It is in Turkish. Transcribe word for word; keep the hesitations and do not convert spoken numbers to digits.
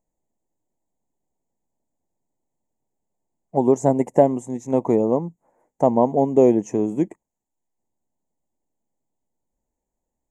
Olur, sendeki termosun içine koyalım. Tamam, onu da öyle çözdük.